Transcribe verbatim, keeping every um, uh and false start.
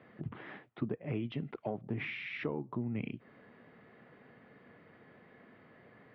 to the agent of the shogunate.